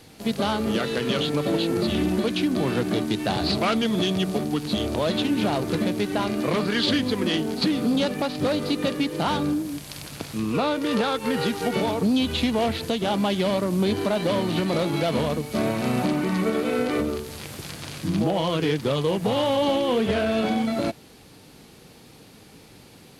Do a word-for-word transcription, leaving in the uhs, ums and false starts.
Капитан, я, конечно, пошутил. Почему же, капитан? С вами мне не по пути. Очень жалко, капитан. Разрешите мне идти? Нет, постойте, капитан. На меня глядит в упор. Ничего, что я майор, мы продолжим разговор. Море голубое.